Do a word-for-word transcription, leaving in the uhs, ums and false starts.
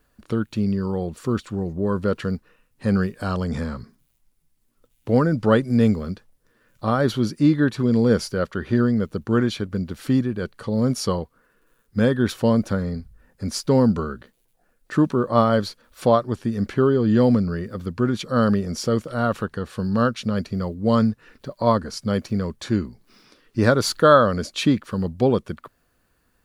thirteen-year-old First World War veteran Henry Allingham. Born in Brighton, England, Ives was eager to enlist after hearing that the British had been defeated at Colenso, Magersfontein, and Stormberg. Trooper Ives fought with the Imperial Yeomanry of the British Army in South Africa from March nineteen oh one to August nineteen oh two. He had a scar on his cheek from a bullet that